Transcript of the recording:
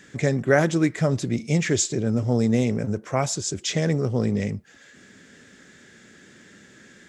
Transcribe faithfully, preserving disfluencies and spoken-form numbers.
can gradually come to be interested in the holy name and the process of chanting the holy name